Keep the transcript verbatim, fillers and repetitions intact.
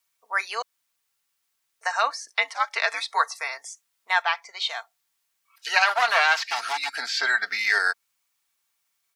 where you'll the hosts and talk to other sports fans. Now back to the show. Yeah, I wanted to ask you who you consider to be your